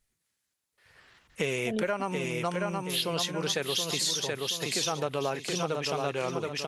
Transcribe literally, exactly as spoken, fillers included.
Eh, però non, eh, non, però non sono sicuro se è lo stesso, se è lo stesso, perché sono andato là, perché sono andato là,